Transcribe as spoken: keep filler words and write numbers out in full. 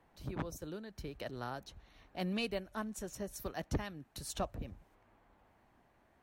He was a lunatic at large and made an unsuccessful attempt to stop him.